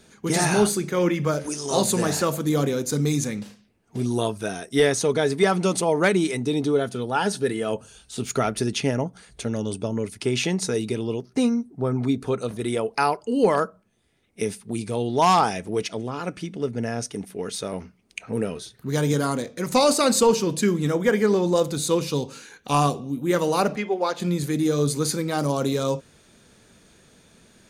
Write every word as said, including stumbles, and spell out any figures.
which yeah. is mostly Cody, but also that. myself with the audio. It's amazing. We love that. Yeah, so guys, if you haven't done so already and didn't do it after the last video, subscribe to the channel, turn on those bell notifications so that you get a little ding when we put a video out or if we go live, which a lot of people have been asking for, so who knows? We got to get on it. And follow us on social, too. You know, we got to get a little love to social. Uh, we have a lot of people watching these videos, listening on audio.